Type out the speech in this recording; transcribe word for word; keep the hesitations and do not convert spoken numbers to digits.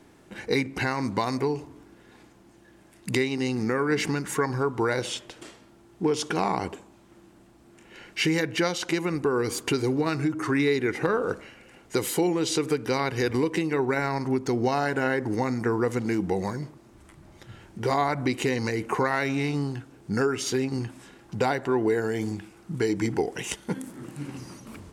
eight-pound bundle, gaining nourishment from her breast, was God. She had just given birth to the one who created her, the fullness of the Godhead, looking around with the wide-eyed wonder of a newborn. God became a crying, nursing, diaper-wearing baby boy.